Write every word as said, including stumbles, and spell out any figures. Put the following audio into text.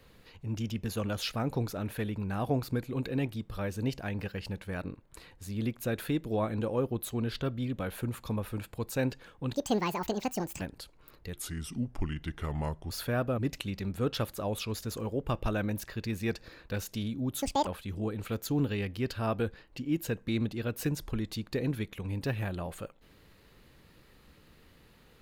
in die die besonders schwankungsanfälligen Nahrungsmittel- und Energiepreise nicht eingerechnet werden. Sie liegt seit Februar in der Eurozone stabil bei fünf Komma fünf Prozent und gibt Hinweise auf den Inflationstrend. Der C S U-Politiker Markus Ferber, Mitglied im Wirtschaftsausschuss des Europaparlaments, kritisiert, dass die E U zu spät auf die hohe Inflation reagiert habe, die E Z B mit ihrer Zinspolitik der Entwicklung hinterherlaufe.